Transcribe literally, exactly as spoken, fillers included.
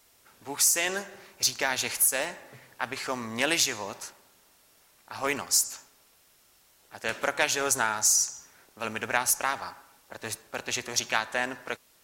Bůh Syn říká, že chce, abychom měli život a hojnost. A to je pro každého z nás velmi dobrá zpráva, protože, protože to říká ten, pro